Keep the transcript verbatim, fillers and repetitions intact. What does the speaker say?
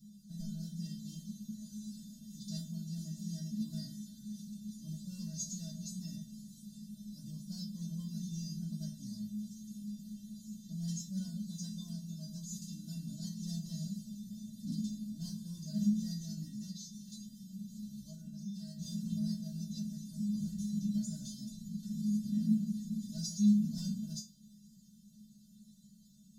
कर रहे थे कि स्टाफ मंत्री मंत्री यानी कि मैं उनको राष्ट्रीय ऑफिस में अधिवक्ता कोई रोल नहीं है, हमने मना किया है। तो मैं इस पर आगे चाहता हूँ आपके माध्यम से कि ना मना किया गया है, ना कोई जारी किया गया निर्देश, और नहीं आगे उनको मना करने की जिज्ञासा रखते हैं। राष्ट्रीय विभाग